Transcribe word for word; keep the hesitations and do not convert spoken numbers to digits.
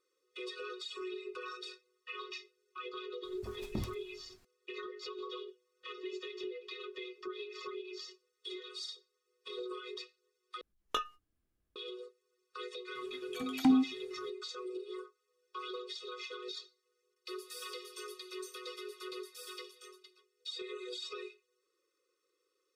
It hurts really bad. I got a brain freeze. It hurts a little. At least I didn't get a big brain freeze. Yes. Alright. I think I'm gonna go slush and drink some more. I love slush ice. Seriously?